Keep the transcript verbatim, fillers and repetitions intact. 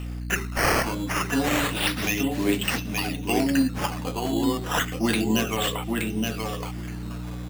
Will never, will never